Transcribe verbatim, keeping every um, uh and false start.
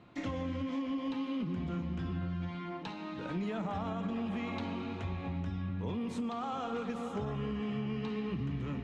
Stunden, denn hier haben wir uns mal gefunden.